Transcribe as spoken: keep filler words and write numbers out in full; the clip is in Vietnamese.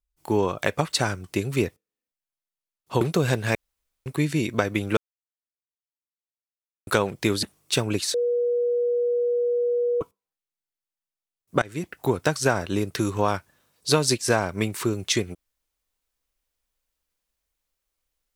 của Epoch Times tiếng Việt. Húng tôi hân hạnh quý vị bài bình luận cộng tiêu diệt trong lịch sử. Bài viết của tác giả Liên Thư Hoa do dịch giả Minh Phương chuyển.